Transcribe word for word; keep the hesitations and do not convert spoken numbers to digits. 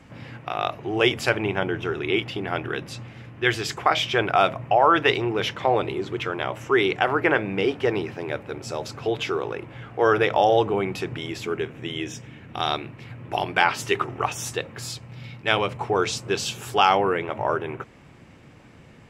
uh, late seventeen hundreds, early eighteen hundreds, there's this question of, are the English colonies, which are now free, ever going to make anything of themselves culturally? Or are they all going to be sort of these um, bombastic rustics? Now, of course, this flowering of art and